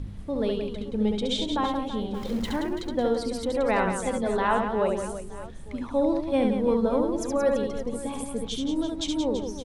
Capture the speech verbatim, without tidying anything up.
The lady took the magician by the hand, and turning to those who stood around, said in a loud voice, "Behold him who alone is worthy to possess the jewel of jewels!